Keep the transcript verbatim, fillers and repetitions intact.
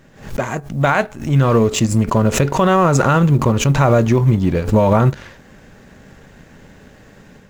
بعد بعد اینا رو چیز میکنه، فکر کنم از عمد میکنه چون توجه میگیره واقعا.